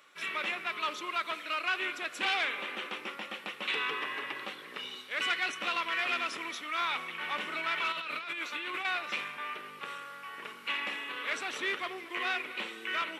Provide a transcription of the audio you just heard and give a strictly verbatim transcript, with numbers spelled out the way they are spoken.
Expediente clausura contra Ràdio Txetxé. És aquesta la manera de solucionar el problema de les ràdios lliures? És així com un govern democràtic